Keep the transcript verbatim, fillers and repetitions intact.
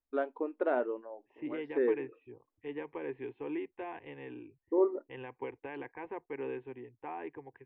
la encontraron o Sí, cómo es ella eso? apareció, ella apareció solita en el, Sola. en la puerta de la casa, pero desorientada y como que